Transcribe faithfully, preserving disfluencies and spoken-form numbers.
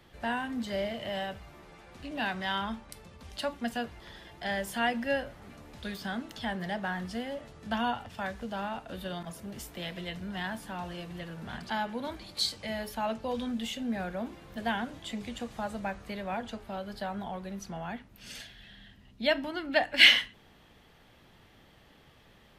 Bence e, bilmiyorum ya. Çok mesela e, saygı duysan kendine bence daha farklı, daha özel olmasını isteyebilirdin veya sağlayabilirdin bence. E, bunun hiç e, sağlıklı olduğunu düşünmüyorum. Neden? Çünkü çok fazla bakteri var, çok fazla canlı organizma var. Ya bunu be